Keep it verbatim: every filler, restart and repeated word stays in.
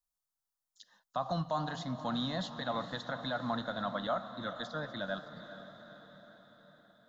Va compondre simfonies per a l'Orquestra Filharmònica de Nova York i l'Orquestra de Filadèlfia.